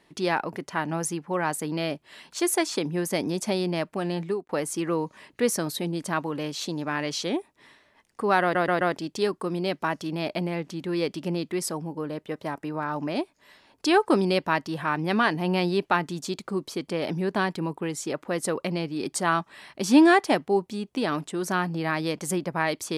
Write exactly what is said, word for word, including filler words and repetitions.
Dia Okata Nozi Porazine, she said she music Nitaine Punin Lupo Zero, Drison Swinitabule, Shini Bareshe. Kuaro di Dio Comine Partine, N L D do ye dignity Drison Mugole Pia Piwaume. Dio Comine Party Ham, Yaman, Hanga Ye Party Jit Kupsite, Muta Democracy, a Puezo N L D, a chow, a Yingate Bopi, Tian Chusa, Niraye, the Zeta Pipes.